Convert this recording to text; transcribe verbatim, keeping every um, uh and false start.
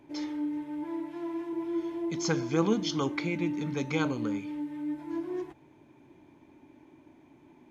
It's a village located in the Galilee.